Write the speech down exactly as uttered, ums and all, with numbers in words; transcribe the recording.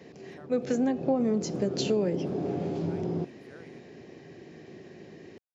Мы познакомим тебя, Джой.